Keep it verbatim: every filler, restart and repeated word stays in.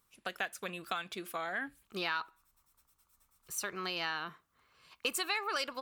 Like, that's when you've gone too far. Yeah. Certainly, uh, it's a very relatable